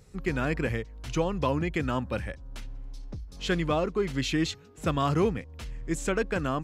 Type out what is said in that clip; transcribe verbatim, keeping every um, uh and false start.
के नायक रहे जॉन बाउने के नाम पर है। शनिवार को एक विशेष समारोह में इस सड़क का नाम